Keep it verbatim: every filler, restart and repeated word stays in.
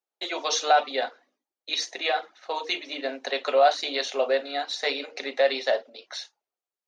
Iugoslàvia, Ístria fou dividida entre Croàcia i Eslovènia seguint criteris ètnics.